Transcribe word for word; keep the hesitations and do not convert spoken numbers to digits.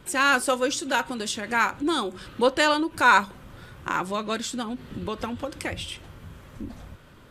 Ah, só vou estudar quando eu chegar? Não, botei ela no carro. Ah, vou agora estudar, um, botar um podcast.